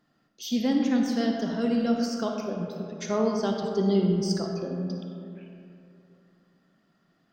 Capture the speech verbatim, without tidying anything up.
She then transferred to Holy Loch, Scotland for patrols out of Dunoon, Scotland.